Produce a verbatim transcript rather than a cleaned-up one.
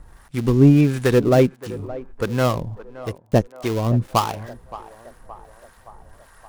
You believe that it lights you, but no, it sets you on fire.